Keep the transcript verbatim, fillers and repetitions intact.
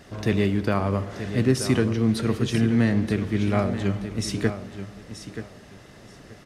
Te li aiutava, ed essi raggiunsero facilmente il villaggio e si